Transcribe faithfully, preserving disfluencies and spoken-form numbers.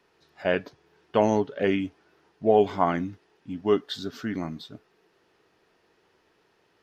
Head, Donald A. Wollheim, he worked as a freelancer.